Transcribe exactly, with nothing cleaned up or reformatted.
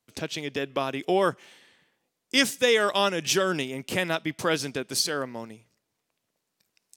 touching a dead body, or if they are on a journey and cannot be present at the ceremony.